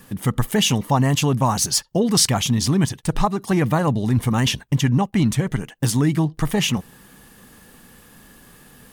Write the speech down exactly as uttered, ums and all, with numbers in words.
for professional financial advisors. All discussion is limited to publicly available information and should not be interpreted as legal, professional,